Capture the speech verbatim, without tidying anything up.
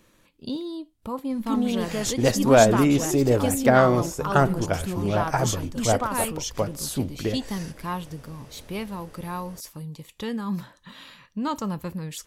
I powiem wam, że Laisse-toi aller, c'est les vacances, encourage-moi, abonne-toi, papa, s'il vous plaît. Hitem i każdy go śpiewał, grał swoim dziewczynom. No to na pewno już